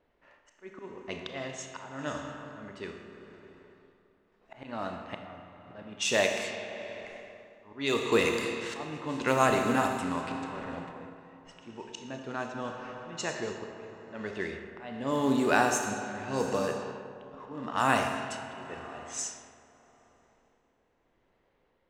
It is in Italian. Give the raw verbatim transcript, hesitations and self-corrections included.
It's pretty cool, I guess. I don't know. Number two. Hang on, hang on. Let me check. Real quick. Fammi controllare un attimo che Scrivo, ci metto un attimo. Let me check real quick. Number three. I know you asked me for help, but who am I to give advice?